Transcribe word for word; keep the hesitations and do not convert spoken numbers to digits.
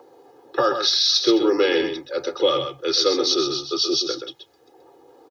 Parks still remained at the club as Sonus's assistant.